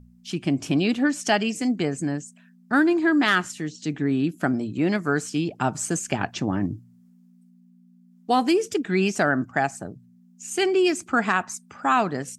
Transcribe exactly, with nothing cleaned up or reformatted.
She continued her studies in business, earning her master's degree from the University of Saskatchewan. While these degrees are impressive, Cindy is perhaps proudest